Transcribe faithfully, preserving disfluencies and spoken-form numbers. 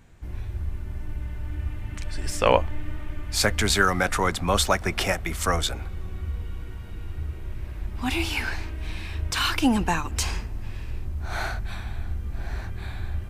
Sie ist sauer. Sector Zero Metroids most likely can't be frozen. What are you talking about?